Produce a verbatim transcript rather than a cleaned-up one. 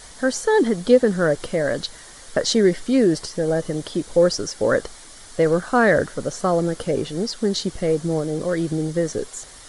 Her son had given her a carriage, but she refused to let him keep horses for it. They were hired for the solemn occasions when she paid morning or evening visits.